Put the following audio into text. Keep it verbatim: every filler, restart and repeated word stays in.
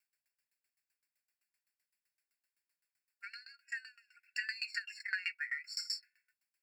subscribers.